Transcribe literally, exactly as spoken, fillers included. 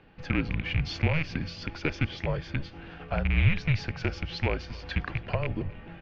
to resolution slices, successive slices, and we use these successive slices to compile them